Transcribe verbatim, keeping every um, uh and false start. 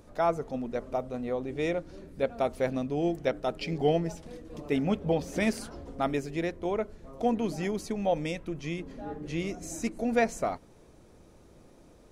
casa, como o deputado Daniel Oliveira, deputado Fernando Hugo, deputado Tim Gomes, que tem muito bom senso na mesa diretora, conduziu-se um momento de, de se conversar.